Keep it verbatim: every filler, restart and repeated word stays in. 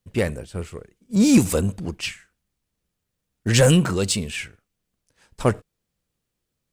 变得他说一文不值，人格尽失。他说